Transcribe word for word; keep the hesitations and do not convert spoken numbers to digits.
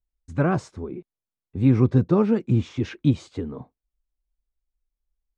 Здравствуй. Вижу, ты тоже ищешь истину.